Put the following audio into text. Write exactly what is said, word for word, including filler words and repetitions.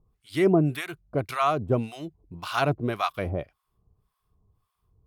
یہ مندر کٹرا، جموں، بھارت میں واقع ہے۔